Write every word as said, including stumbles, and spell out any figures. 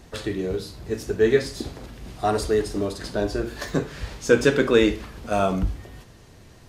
Studios. It's the biggest. Honestly, it's the most expensive. So typically, um,